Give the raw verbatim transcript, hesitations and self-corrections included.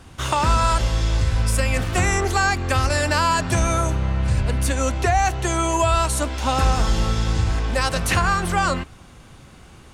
Heart saying things like, darling, I do, until death do us apart. Now the time's run